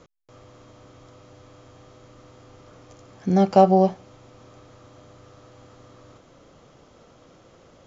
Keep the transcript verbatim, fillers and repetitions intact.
на кого